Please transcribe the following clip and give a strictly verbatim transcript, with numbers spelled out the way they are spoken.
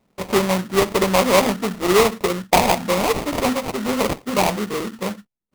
Porque no dia que ele morreu, a gente viu que ele estava bem assim, quando conseguiu respirar direito.